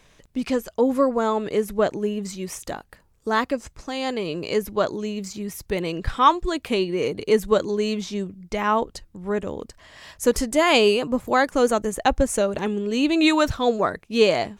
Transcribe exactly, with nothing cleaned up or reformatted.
because overwhelm is what leaves you stuck. Lack of planning is what leaves you spinning. Complicated is what leaves you doubt-riddled. So today, before I close out this episode, I'm leaving you with homework. Yeah,